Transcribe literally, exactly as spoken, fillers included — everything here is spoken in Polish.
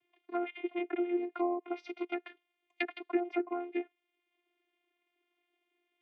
Właściwie krąży koło prosto to tak, jak tokujące gołębie.